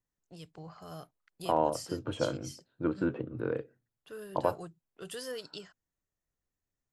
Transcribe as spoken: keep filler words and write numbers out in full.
也不喝，也不哦，就是吃不喜欢起司。乳制嗯，品之类的。对对对，好吧。我我就是一